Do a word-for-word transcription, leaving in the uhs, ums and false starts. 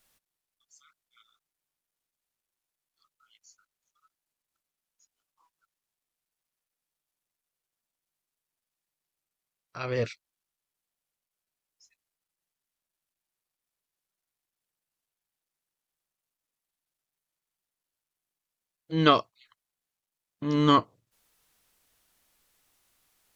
A ver, no, no.